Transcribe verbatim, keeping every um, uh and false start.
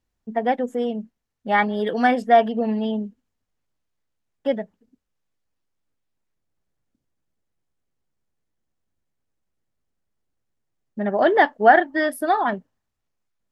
منتجاته فين، يعني القماش ده اجيبه منين كده. ما انا بقول لك ورد صناعي.